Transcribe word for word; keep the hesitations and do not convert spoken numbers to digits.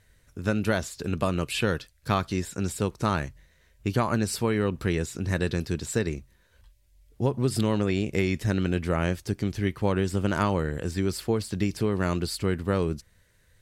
Then dressed in a button-up shirt, khakis and a silk tie, he got in his four-year-old Prius and headed into the city. What was normally a ten-minute drive took him three quarters of an hour as he was forced to detour around destroyed roads.